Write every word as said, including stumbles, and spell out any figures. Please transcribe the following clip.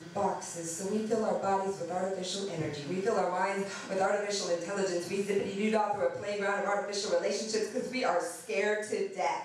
boxes. So we fill our bodies with artificial energy. We fill our minds with artificial intelligence. We zippity-doo-dah through a playground of artificial relationships because we are scared to death.